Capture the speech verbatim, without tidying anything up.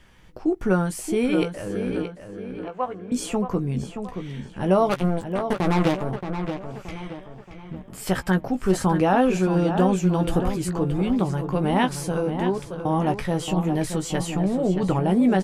Couple, c'est euh, euh, avoir une mission commune. Alors, alors certains couples s'engagent dans une entreprise commune, dans un commerce, d'autres dans la création d'une association ou dans l'animation